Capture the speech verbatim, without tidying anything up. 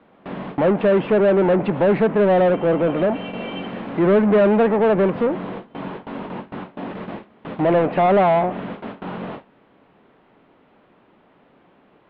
మంచి ఐశ్వర్యాన్ని మంచి భవిష్యత్తుని వాడాలని కోరుకుంటున్నాం. ఈరోజు మీ అందరికీ కూడా తెలుసు, మనం చాలా